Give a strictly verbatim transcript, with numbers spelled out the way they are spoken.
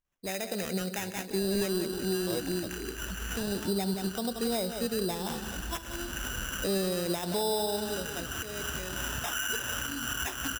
La verdad que me, me encanta. Y, el, y, y, y la, ¿cómo te iba a decir? Y la, eh, la voz, los falsetes.